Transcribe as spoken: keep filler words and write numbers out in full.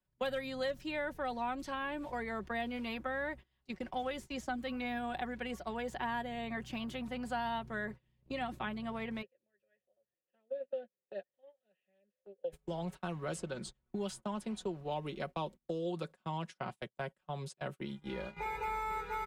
Whether you live here for a long time or you're a brand new neighbor, you can always see something new. Everybody's always adding or changing things up or, you know, finding a way to make it more joyful. However, there are a handful of long-time residents who are starting to worry about all the car traffic that comes every year.